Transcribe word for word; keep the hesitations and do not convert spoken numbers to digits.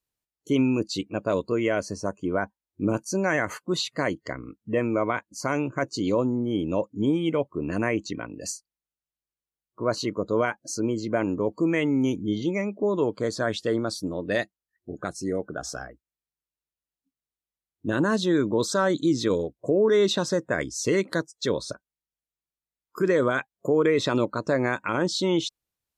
勤務地またお問い合わせ先は、松ヶ谷福祉会館、電話は さんはちよんに のにーろくなないち 番です。詳しいことは、墨字盤ろくめんに二次元コードを掲載していますので、ご活用ください。ななじゅうごさい以上高齢者世帯生活調査。区では高齢者の方が安心して